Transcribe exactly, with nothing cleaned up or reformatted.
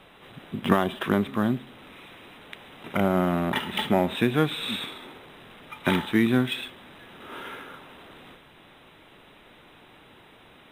dry transparent, uh, small scissors and tweezers.